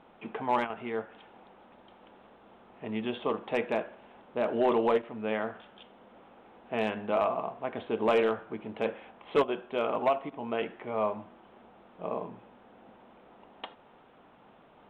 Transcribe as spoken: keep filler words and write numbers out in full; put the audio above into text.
you come around here, and you just sort of take that, that wood away from there. And uh, like I said, later we can take, so that uh, a lot of people make um, um,